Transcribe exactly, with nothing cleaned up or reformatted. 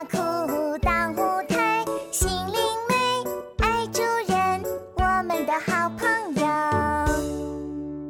酷当舞台，心灵美，爱主人，我们的好朋友。